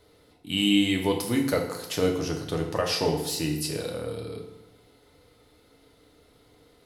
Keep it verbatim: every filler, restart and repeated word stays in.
И вот вы, как человек уже, который прошел все эти